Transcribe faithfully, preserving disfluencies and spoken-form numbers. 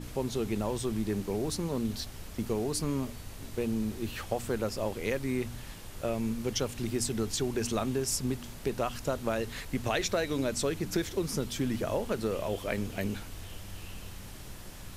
Sponsor genauso wie dem Großen. Und die Großen, wenn ich hoffe, dass auch er die ähm, wirtschaftliche Situation des Landes mit bedacht hat, weil die Preissteigerung als solche trifft uns natürlich auch, also auch ein, ein